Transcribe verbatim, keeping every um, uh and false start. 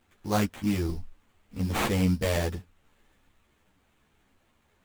like you in the same bed.